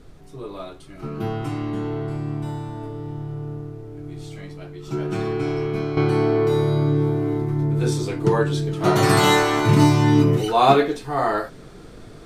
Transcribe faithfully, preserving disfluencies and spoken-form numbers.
It's a little out of tune. Maybe these strings might be stretched. But this is a gorgeous guitar. A lot of guitar.